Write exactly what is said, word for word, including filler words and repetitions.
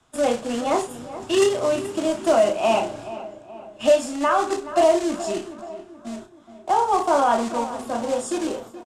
letrinhas. E o escritor é Reginaldo Prandi. Eu vou falar um pouco sobre este livro.